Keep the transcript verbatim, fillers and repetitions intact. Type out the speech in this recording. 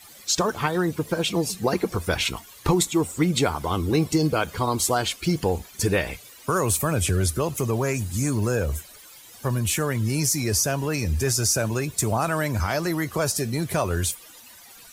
Start hiring professionals like a professional. Post your free job on linkedin.com slash people today. Burrow's furniture is built for the way you live. From ensuring easy assembly and disassembly to honoring highly requested new colors,